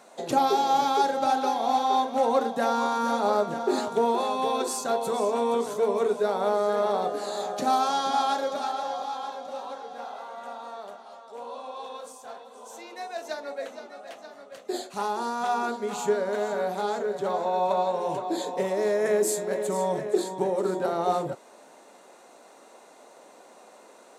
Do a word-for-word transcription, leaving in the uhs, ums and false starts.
کربلا مردم غصتو خوردم کربلا مردم غصتو سینه بزن و بزن همیشه هر جا اسم تو بردم